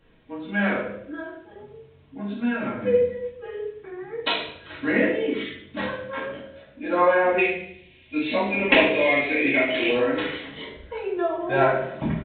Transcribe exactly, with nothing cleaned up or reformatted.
What's the matter? Nothing. What's the matter, honey? Randy? You know, Abby, there's something about dogs that you have to learn. I know. That